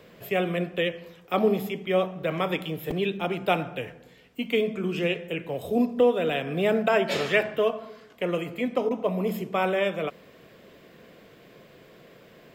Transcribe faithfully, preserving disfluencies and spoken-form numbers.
especialmente a municipios de más de quince mil habitantes y que incluye el conjunto de las enmiendas y proyectos que los distintos grupos municipales de la